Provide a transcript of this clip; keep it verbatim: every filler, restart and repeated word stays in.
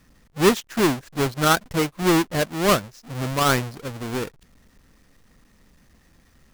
This truth does not take root at once in the minds of the rich.